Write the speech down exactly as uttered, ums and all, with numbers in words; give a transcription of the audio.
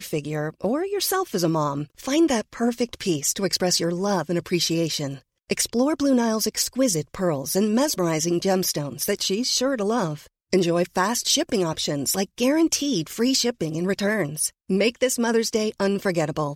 figure or yourself as a mom, find that perfect piece to express your love and appreciation. Explore Blue Nile's exquisite pearls and mesmerizing gemstones that she's sure to love. Enjoy fast shipping options like guaranteed free shipping and returns. Make this Mother's Day unforgettable